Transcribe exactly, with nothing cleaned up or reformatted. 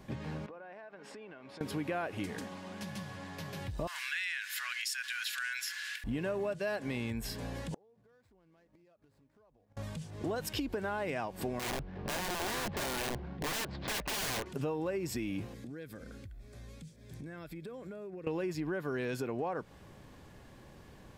but I haven't seen him since we got here. Oh man, Froggy said to his friends. You know what that means. Old Gershwin might be up to some trouble. Let's keep an eye out for him. Let's check out the lazy river. Now, if you don't know what a lazy river is at a water